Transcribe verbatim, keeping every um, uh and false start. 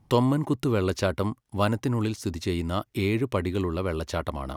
തൊമ്മൻകുത്ത് വെള്ളച്ചാട്ടം വനത്തിനുള്ളിൽ സ്ഥിതി ചെയ്യുന്ന ഏഴ് പടികളുള്ള വെള്ളച്ചാട്ടമാണ്.